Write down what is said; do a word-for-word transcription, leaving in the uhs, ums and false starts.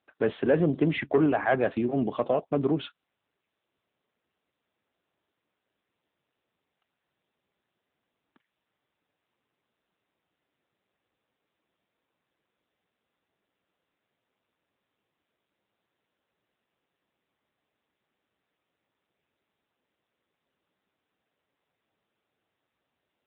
بس لازم تمشي كل حاجة فيهم بخطوات مدروسة.